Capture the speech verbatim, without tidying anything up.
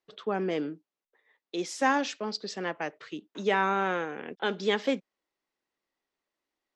toi-même. Et ça, je pense que ça n'a pas de prix. Il y a un, un bienfait